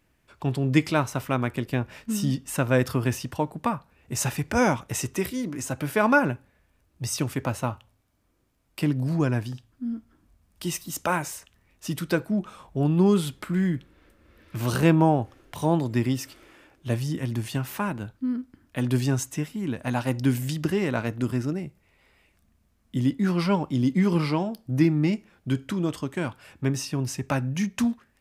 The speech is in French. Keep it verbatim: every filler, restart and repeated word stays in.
quand on déclare sa flamme à quelqu'un, mmh. si ça va être réciproque ou pas. Et ça fait peur, et c'est terrible, et ça peut faire mal. Mais si on fait pas ça, quel goût à la vie ? mmh. Qu'est-ce qui se passe ? Si tout à coup, on n'ose plus vraiment prendre des risques, la vie, elle devient fade. mmh. Elle devient stérile, elle arrête de vibrer, elle arrête de résonner. Il est urgent, il est urgent d'aimer de tout notre cœur, même si on ne sait pas du tout